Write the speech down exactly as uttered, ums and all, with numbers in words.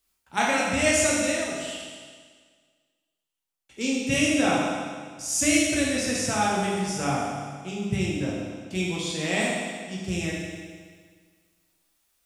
Agradeça a Deus. Entenda, sempre é necessário revisar. Entenda quem você é e quem é